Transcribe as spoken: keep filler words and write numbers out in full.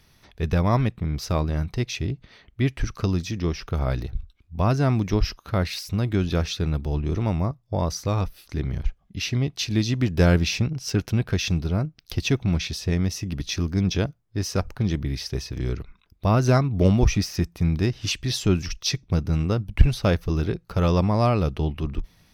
Ve devam etmemi sağlayan tek şey bir tür kalıcı coşku hali. Bazen bu coşku karşısında gözyaşlarına boğuluyorum ama o asla hafiflemiyor. İşimi çileci bir dervişin sırtını kaşındıran keçe kumaşı sevmesi gibi çılgınca ve sapkınca bir hisle seviyorum. Bazen bomboş hissettiğimde hiçbir sözcük çıkmadığında bütün sayfaları karalamalarla doldurduk